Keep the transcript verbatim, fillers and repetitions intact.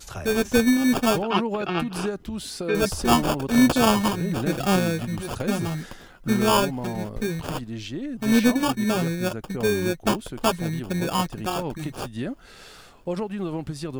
Bonjour à toutes et à tous, c'est votre émission préférée, douze treize, le moment privilégié d'échange des acteurs locaux, ceux qui font vivre notre territoire au quotidien. Aujourd'hui, nous avons le plaisir de